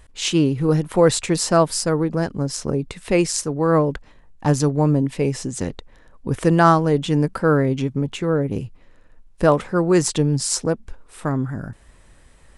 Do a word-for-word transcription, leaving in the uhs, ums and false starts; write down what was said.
She who had forced herself so relentlessly to face the world as a woman faces it, with the knowledge and the courage of maturity, felt her wisdom slip from her.